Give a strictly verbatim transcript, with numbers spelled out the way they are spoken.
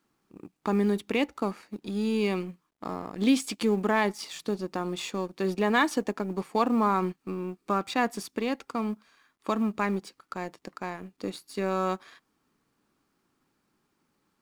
помянуть предков и э, листики убрать, что-то там еще. То есть для нас это как бы форма м, пообщаться с предком, форма памяти какая-то такая. То есть э,